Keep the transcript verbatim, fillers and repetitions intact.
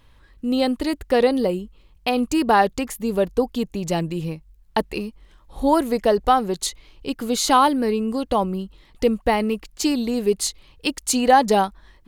ਨਿਯੰਤਰਿਤ ਕਰਨ ਲਈ ਐਂਟੀਬਾਇਓਟਿਕਸ ਦੀ ਵਰਤੋਂ ਕੀਤੀ ਜਾਂਦੀ ਹੈ ਅਤੇ ਹੋਰ ਵਿਕਲਪਾਂ ਵਿੱਚ ਇੱਕ ਵਿਸ਼ਾਲ ਮੇਰਿੰਗੋਟੋਮੀ ਟਾਈਮਪੈਨਿਕ ਝਿੱਲੀ ਵਿੱਚ ਇੱਕ ਚੀਰਾ ਜਾਂ